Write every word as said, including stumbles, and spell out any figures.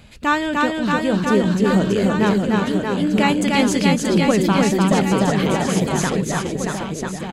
大家就觉得哇，这很很可怜，那那应该这件事情是会发生在孩子上。